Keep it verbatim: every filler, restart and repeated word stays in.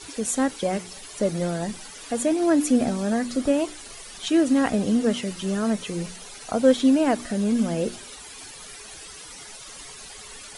"The subject," said Nora. "Has anyone seen Eleanor today? She was not in English or geometry, although she may have come in late."